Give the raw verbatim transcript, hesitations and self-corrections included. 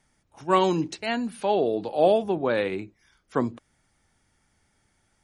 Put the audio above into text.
grown tenfold all the way from